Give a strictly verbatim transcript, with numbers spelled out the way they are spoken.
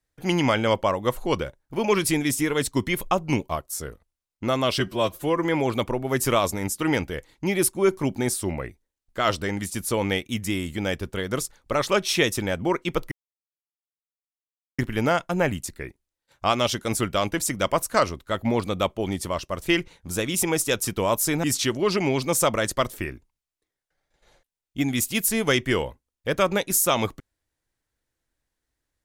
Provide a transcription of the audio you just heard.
минимального порога входа. Вы можете инвестировать, купив одну акцию. На нашей платформе можно пробовать разные инструменты, не рискуя крупной суммой. Каждая инвестиционная идея United Traders прошла тщательный отбор и подкреплена аналитикой. А наши консультанты всегда подскажут, как можно дополнить ваш портфель в зависимости от ситуации, из чего же можно собрать портфель. Инвестиции в ай пи о – это одна из самых